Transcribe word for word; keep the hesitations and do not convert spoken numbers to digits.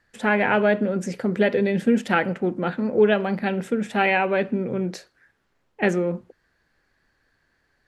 Tage arbeiten und sich komplett in den fünf Tagen tot machen. Oder man kann fünf Tage arbeiten und also